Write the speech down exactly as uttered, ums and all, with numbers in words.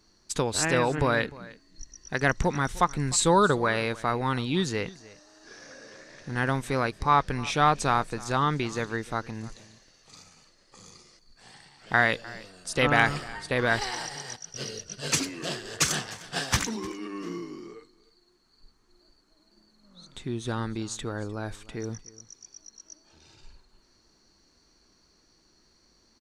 Still still, but I gotta put my fucking sword away if I want to use it. And I don't feel like popping shots off at zombies every fucking... Alright, stay back, stay back. Two zombies to our left, too.